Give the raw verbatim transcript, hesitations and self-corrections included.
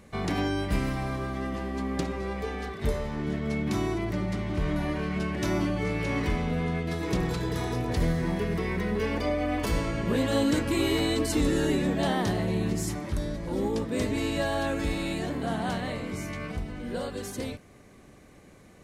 When I look into your eyes, oh baby, I realize love is taking